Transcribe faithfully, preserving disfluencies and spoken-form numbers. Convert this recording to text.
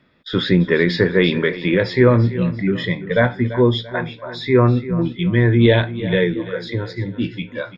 Sus intereses de investigación incluyen gráficos, animación, multimedia y la educación científica.